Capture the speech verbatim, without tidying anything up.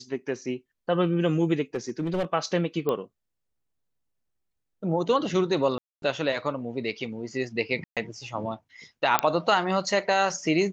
দেখতেছি, তারপর বিভিন্ন মুভি দেখতেছি। তুমি তোমার পাস টাইমে কি করো? তোমার তো শুরুতে বললাম আসলে এখনো মুভি দেখি, মুভি সিরিজ দেখে খাইতেছি সময়। তো আপাতত আমি হচ্ছে একটা সিরিজ